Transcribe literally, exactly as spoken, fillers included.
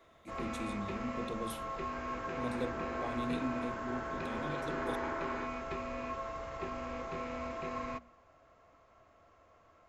ये कोई चीज़ नहीं है, उनको तो बस मतलब पानी नहीं, मतलब वो होता है ना, मतलब